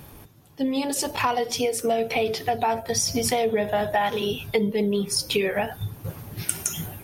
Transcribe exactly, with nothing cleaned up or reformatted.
The municipality is located about the Suze River valley in the Neisse Jura.